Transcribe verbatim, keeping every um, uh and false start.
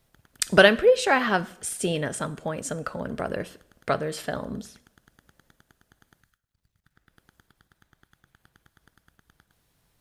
But I'm pretty sure I have seen at some point some Coen brother, brothers films.